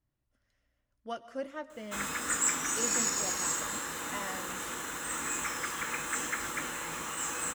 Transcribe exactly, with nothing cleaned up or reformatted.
What could have been isn't what happened. And